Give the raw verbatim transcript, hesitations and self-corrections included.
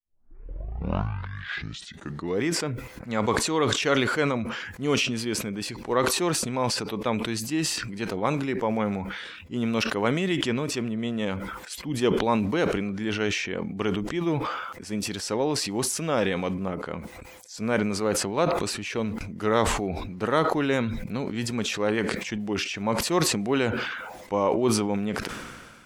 Как говорится. Об актерах. Чарли Хэннам, не очень известный до сих пор актер, снимался то там, то здесь, где-то в Англии, по-моему, и немножко в Америке, но, тем не менее, студия «План Б», принадлежащая Брэду Питту, заинтересовалась его сценарием, однако. Сценарий называется «Влад», посвящен графу Дракуле. Ну, видимо, человек чуть больше, чем актер, тем более по отзывам некоторых